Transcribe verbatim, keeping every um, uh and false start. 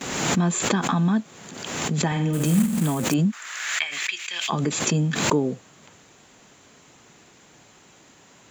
Mustaq Ahmad, Zainuddin Nordin, and Peter Augustine Goh.